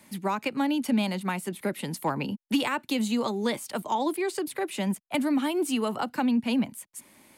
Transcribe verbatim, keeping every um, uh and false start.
Rocket Money to manage my subscriptions for me. The app gives you a list of all of your subscriptions and reminds you of upcoming payments.